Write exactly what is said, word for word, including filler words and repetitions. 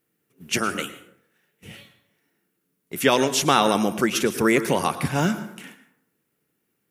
journey. If y'all don't smile, I'm going to preach till three o'clock, huh?